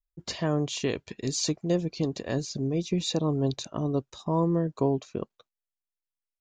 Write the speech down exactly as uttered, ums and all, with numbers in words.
Township is significant as a major settlement on the Palmer Goldfield.